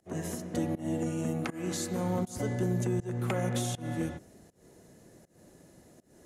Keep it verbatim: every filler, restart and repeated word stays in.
With dignity and grace, now I'm slipping through the cracks of your